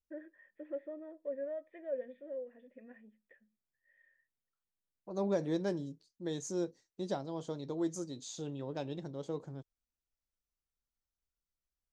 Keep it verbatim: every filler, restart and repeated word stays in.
怎么说呢？我觉得这个人设我还是挺满意的。我那我感觉，那你每次你讲这么说，你都为自己痴迷，我感觉你很多时候可能